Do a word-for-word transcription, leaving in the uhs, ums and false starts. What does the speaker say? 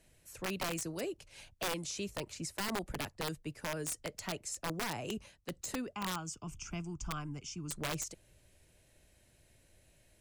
three days a week, and she thinks she's far more productive because it takes away the two hours of travel time that she was wasting.